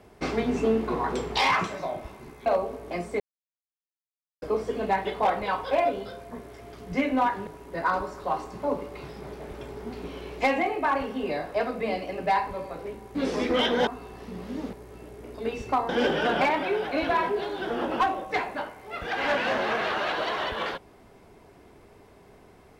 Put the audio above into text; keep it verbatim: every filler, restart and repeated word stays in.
Reason are asshole. So, and sit, go sit in the back of the car. Now, Eddie did not know that I was claustrophobic. Has anybody here ever been in the back of a police police car? Have you? Anybody? Oh, step up.